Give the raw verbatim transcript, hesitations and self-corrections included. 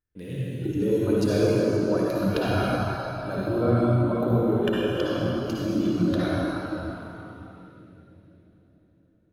Lee macalo kwac matar lagura ma kome obedo matar